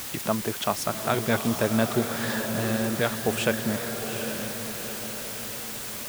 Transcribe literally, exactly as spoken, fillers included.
w tamtych czasach, tak? Brak internetu, brak powszechnych